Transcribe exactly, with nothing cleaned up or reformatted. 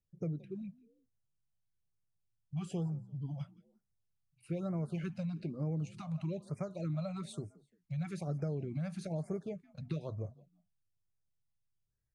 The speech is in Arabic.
انت بتقول. بص هو هو فعلا هو في حته ان انت هو مش بتاع بطولات، ففجاه لما لقى نفسه بينافس على الدوري وبينافس على افريقيا اتضغط بقى.